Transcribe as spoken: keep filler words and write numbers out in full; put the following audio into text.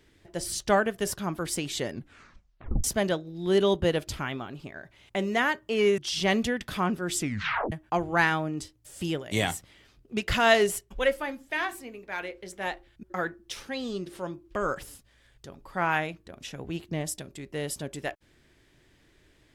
At the start of this conversation, spend a little bit of time on here. And that is gendered conversation around feelings. Yeah. Because what I find fascinating about it is that are trained from birth. Don't cry, don't show weakness, don't do this, don't do that.